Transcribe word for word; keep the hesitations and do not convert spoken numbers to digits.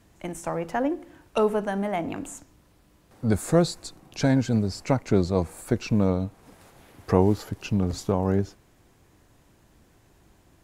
in storytelling over the millenniums. The first change in the structures of fictional prose, fictional stories,